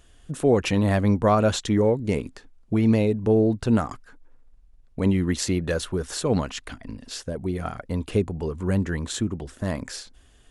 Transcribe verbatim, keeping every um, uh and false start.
Fortune having brought us to your gate, we made bold to knock, when you received us with so much kindness that we are incapable of rendering suitable thanks.